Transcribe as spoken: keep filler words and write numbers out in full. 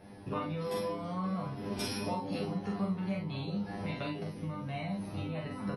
Banyo. Oke, untuk pembelian nih, metode semua mes ini ada